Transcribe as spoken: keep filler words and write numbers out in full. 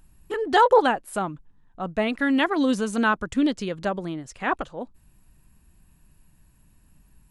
and double that sum. A banker never loses an opportunity of doubling his capital.